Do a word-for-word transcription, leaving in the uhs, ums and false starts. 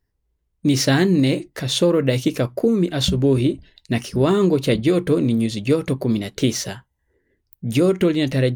Ni saa nne kasoro dakika kumi asubuhi na kiwango cha joto ni nyuzi joto kumi na tisa. Joto linatarajiwa